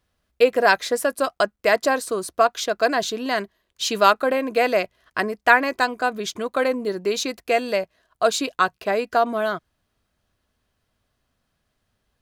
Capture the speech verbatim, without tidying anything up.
एक राक्षसाचो अत्याचार सोंसपाक शकनाशिल्ल्यान शिवाकडेन गेले आनी ताणें तांकां विष्णूकडेन निर्देशीत केल्ले अशी आख्यायिका म्हळां.